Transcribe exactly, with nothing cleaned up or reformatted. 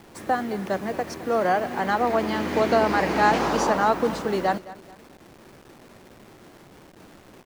Tant l'Internet Explorer anava guanyant quota de mercat i s'anava consolidant.